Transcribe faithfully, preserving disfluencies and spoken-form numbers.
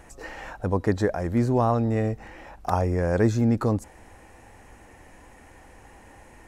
Lebo keďže aj vizuálne, aj režijný koncept